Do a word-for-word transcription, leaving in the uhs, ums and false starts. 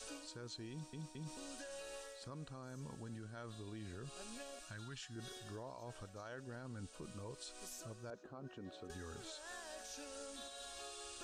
says he. Sometime when you have the leisure, I wish you'd draw off a diagram and footnotes of that conscience of yours.